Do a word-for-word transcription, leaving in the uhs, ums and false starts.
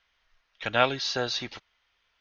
Connelly says he prefers